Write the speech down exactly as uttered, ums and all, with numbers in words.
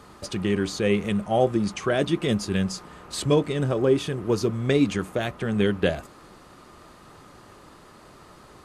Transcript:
Investigators say in all these tragic incidents, smoke inhalation was a major factor in their death.